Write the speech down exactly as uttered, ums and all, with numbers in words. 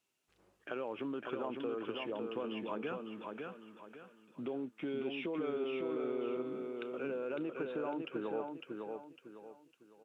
Alors, je me présente, Alors, je, me présente je suis Antoine Braga. Braga. Donc, euh, Donc sur, le, sur le, l'année précédente, précédente